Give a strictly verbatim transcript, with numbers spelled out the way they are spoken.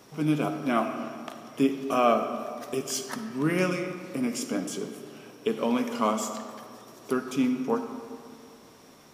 Open it up. Now, the uh, it's really inexpensive. It only costs thirteen, fourteen